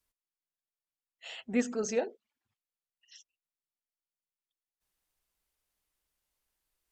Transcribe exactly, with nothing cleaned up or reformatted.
¿Discusión?